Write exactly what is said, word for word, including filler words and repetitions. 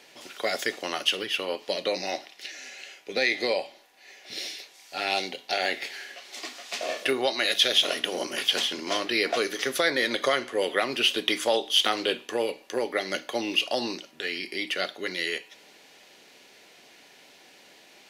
It's quite a thick one actually, so, but I don't know. But there you go. And I do you want me to test it? I don't want me to test anymore, do you? But if you can find it in the coin program, just the default standard pro program that comes on the eChark Winnie